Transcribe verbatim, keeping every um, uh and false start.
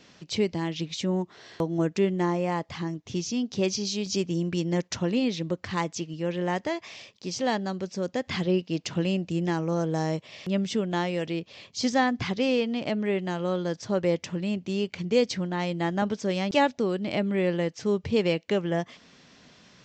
최단 직중 ngodna야 당 티신 개치슈지 림비는 촐린 림바카지 요르라다 기슬라 넘버초다 다르기 촐린 디나로라 냠슈나 요리 시잔 다리는 에므르나로라 초베 촐린 디 근데 주나이 나남부초양 야르도는 에므르라 초 페베 급라